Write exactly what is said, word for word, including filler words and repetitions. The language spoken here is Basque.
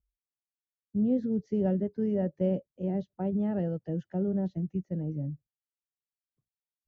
Inoiz gutxi galdetu didate ea espainiar edota euskalduna sentitzen naizen.